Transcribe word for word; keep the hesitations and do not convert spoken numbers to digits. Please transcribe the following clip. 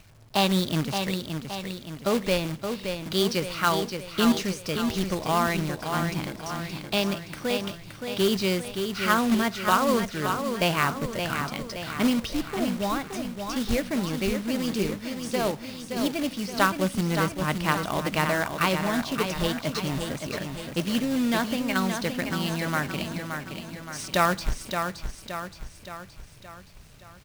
Any industry, any industry, any industry. Open, open, gauges open, how gauges interested how people are in your content, content. and click, click gauges, gauges how much follow through follow they have with the content. I mean, people I mean, want to, want to hear from you. They really do. So, so even if you stop listening to this podcast altogether, I want you to take a chance this year. If you do nothing else differently in your marketing, your marketing, start, start, start, start, start.